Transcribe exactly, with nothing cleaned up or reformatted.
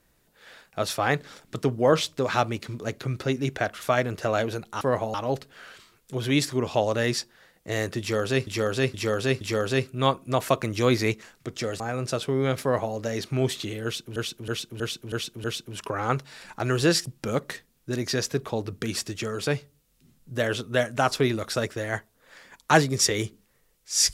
That's fine. But the worst that had me com like completely petrified until I was an adult was we used to go to holidays and to Jersey, Jersey, Jersey, Jersey. Not not fucking Jersey, but Jersey Islands. That's where we went for our holidays most years. It was, it was, it was, it was, it was, it was grand. And there was this book that existed called The Beast of Jersey. There's there. That's what he looks like there. As you can see,